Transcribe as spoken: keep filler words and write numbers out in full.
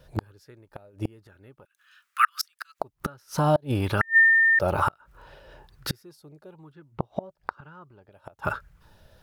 घर से निकाल दिए जाने पर पड़ोसी का कुत्ता सारी रात रोता रहा, जिसे सुनकर मुझे बहुत खराब लग रहा था।